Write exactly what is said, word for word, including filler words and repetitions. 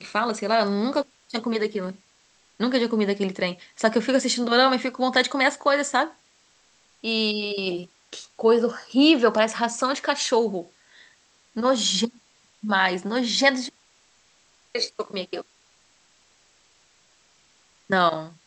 fala, sei lá, eu nunca tinha comido aquilo. Nunca tinha comido aquele trem. Só que eu fico assistindo dorama e fico com vontade de comer as coisas, sabe? E que coisa horrível, parece ração de cachorro. Nojento demais, nojento demais que eu comi aquilo. Não.